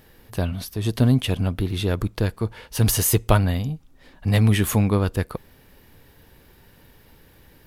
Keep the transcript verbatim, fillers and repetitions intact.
Takže to není černobílý, že já buď to jako jsem sesypanej, nemůžu fungovat jako